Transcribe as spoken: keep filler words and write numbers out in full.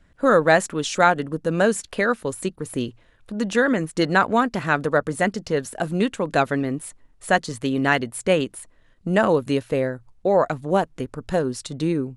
Her arrest was shrouded with the most careful secrecy, for the Germans did not want to have the representatives of neutral governments, such as the United States, know of the affair or of what they proposed to do.